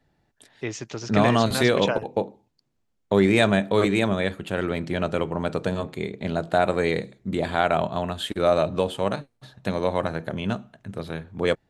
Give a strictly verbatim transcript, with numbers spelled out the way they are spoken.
Es entonces que le No, des no, una sí, o- escuchada. o- o- hoy día me, hoy día me voy a escuchar el veintiuno, te lo prometo. Tengo que en la tarde viajar a, a una ciudad a dos horas. Tengo dos horas de camino, entonces voy a